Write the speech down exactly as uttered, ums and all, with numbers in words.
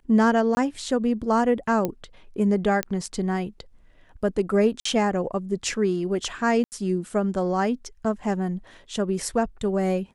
Not a life shall be blotted out in the darkness tonight, but the great shadow of the tree which hides you from the light of heaven shall be swept away.